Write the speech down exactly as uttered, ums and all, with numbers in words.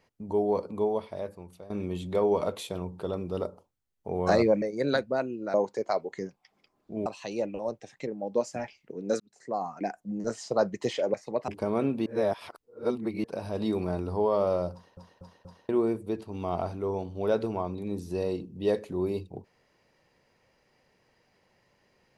جوه جوه حياتهم، فاهم؟ مش جو اكشن والكلام ده، لا. هو ايوه، نقل لك بقى لو تتعب وكده. الحقيقه اللي هو انت فاكر الموضوع سهل والناس بتطلع، لا الناس طلعت بتشقى بس بطل. وكمان بيريح قلب جيت اهاليهم، يعني اللي هو بيعملوا ايه في بيتهم مع اهلهم، ولادهم عاملين ازاي، بياكلوا ايه.